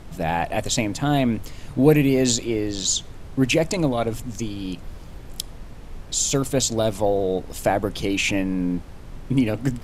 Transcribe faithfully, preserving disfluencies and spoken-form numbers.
that at the same time, what it is is rejecting a lot of the surface level fabrication, you know,